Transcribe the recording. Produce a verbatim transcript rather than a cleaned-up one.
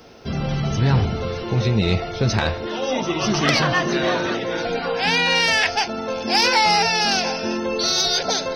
怎么样？恭喜你顺产！谢谢谢谢医生。